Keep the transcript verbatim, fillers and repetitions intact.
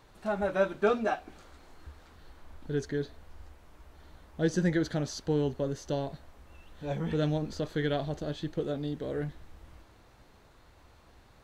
Time I've ever done that. It is good. I used to think it was kind of spoiled by the start. Yeah, really? But then once I figured out how to actually put that knee bar in,